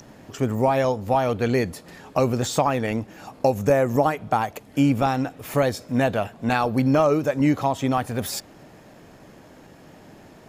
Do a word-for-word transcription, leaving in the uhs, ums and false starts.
With Real Valladolid over the signing of their right back Ivan Fresneda. Now we know that Newcastle United have